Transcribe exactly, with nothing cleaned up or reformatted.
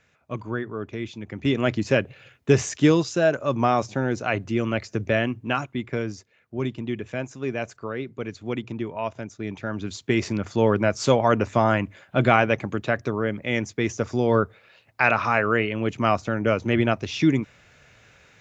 a great rotation to compete. And like you said, the skill set of Miles Turner is ideal next to Ben, not because what he can do defensively, that's great, but it's what he can do offensively in terms of spacing the floor. And that's so hard to find a guy that can protect the rim and space the floor at a high rate, in which Miles Turner does. Maybe not the shooting